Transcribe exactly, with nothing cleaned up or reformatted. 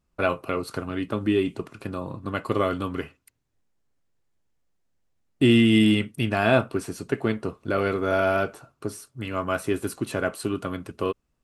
para, para buscarme ahorita un videito porque no, no me acordaba el nombre. Y, y nada, pues eso te cuento. La verdad, pues mi mamá sí es de escuchar absolutamente todo.